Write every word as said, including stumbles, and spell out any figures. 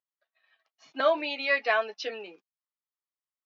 Snow meteor down the chimney.